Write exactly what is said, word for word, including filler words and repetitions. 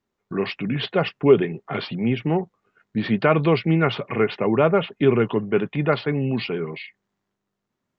Los turistas pueden, asimismo, visitar dos minas restauradas y reconvertidas en museos.